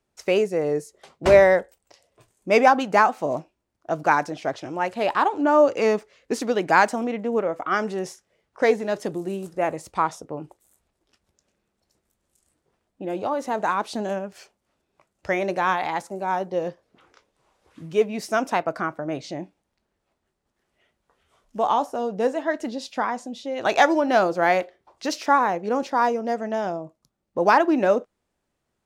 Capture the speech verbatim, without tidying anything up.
phases where maybe I'll be doubtful of God's instruction. I'm like, hey, I don't know if this is really God telling me to do it or if I'm just crazy enough to believe that it's possible. You know, you always have the option of praying to God, asking God to give you some type of confirmation. But also, does it hurt to just try some shit? Like everyone knows, right? Just try. If you don't try, you'll never know. But why do we know